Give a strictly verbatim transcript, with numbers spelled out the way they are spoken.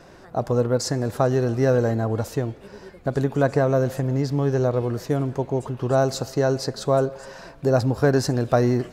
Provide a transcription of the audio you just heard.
a poder verse en el Falla el día de la inauguración. Una película que habla del feminismo y de la revolución un poco cultural, social, sexual de las mujeres en el país,